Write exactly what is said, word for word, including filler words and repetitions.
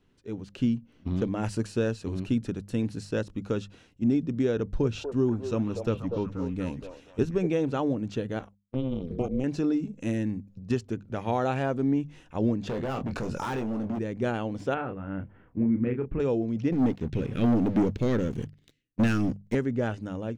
It was key mm-hmm. to my success. It was mm-hmm. key to the team's success because you need to be able to push through some of the stuff you go through in games. It's been games I want to check out. Mm. But mentally and just the, the heart I have in me, I wouldn't check out because I didn't want to be that guy on the sideline when we make a play or when we didn't make the play. I wanted to be a part of it. Now, every guy's not like